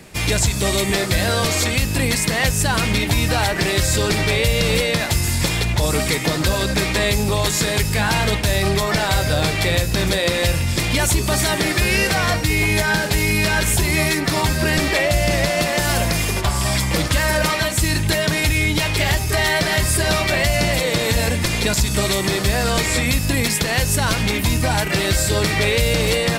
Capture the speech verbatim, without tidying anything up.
Y así todos mis miedos y tristeza mi vida resolví. Porque cuando te tengo cerca no tengo nada que temer. Y así pasa mi vida día a día sin comprender. Hoy quiero decirte, mi niña, que te deseo ver. Y así todos mis miedos y tristeza mi vida resolví.